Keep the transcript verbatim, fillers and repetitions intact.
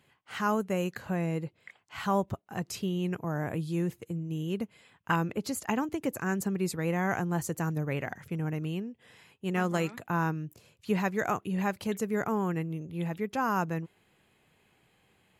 how they could help a teen or a youth in need. Um, it just, I don't think it's on somebody's radar unless it's on their radar, if you know what I mean. You know, uh-huh. like um, if you have your own, you have kids of your own and you have your job and